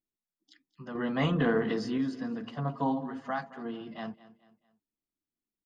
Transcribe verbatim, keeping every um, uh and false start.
The remainder is used in the chemical refractory and